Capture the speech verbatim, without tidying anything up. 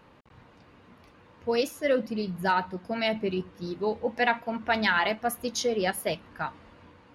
Può essere utilizzato come aperitivo o per accompagnare pasticceria secca.